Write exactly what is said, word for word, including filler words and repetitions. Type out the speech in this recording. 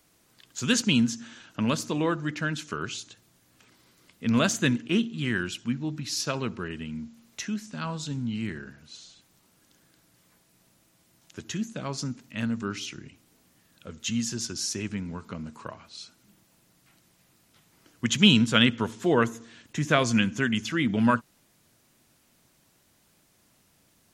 So this means, unless the Lord returns first, in less than eight years, we will be celebrating two thousand years. The two thousandth anniversary of Jesus' saving work on the cross. Which means on April fourth, two thousand thirty-three, we'll mark